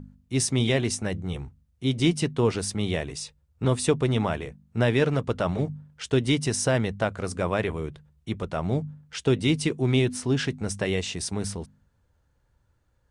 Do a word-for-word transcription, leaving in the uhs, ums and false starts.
и смеялись над ним, и дети тоже смеялись, но все понимали, наверное потому, что дети сами так разговаривают, и потому, что дети умеют слышать настоящий смысл.